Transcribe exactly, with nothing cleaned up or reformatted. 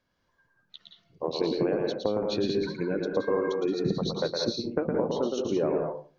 Els empleats poden ser discriminats per raons de discapacitat psíquica o sensorial.